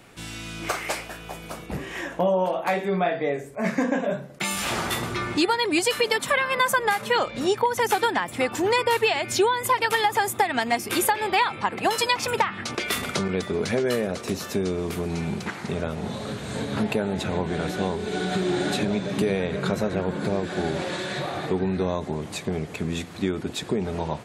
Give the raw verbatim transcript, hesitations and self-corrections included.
Oh, I do my best. 이번엔 뮤직비디오 촬영에 나선 나튜. 이곳에서도 나튜의 국내 데뷔에 지원 사격을 나선 스타를 만날 수 있었는데요. 바로 용준혁 씨입니다. 아무래도 해외 아티스트분이랑 함께하는 작업이라서 재밌게 가사 작업도 하고 녹음도 하고 지금 이렇게 뮤직비디오도 찍고 있는 것 같고